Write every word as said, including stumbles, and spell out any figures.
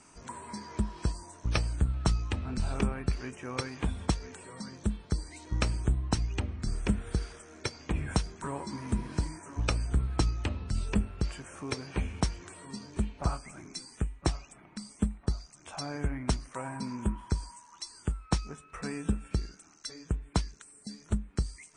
and hide, rejoice. You've brought me to foolish babbling, tiring friends with praise of you.